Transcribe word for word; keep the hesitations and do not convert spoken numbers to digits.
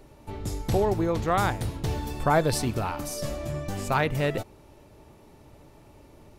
four-wheel drive, privacy glass, side head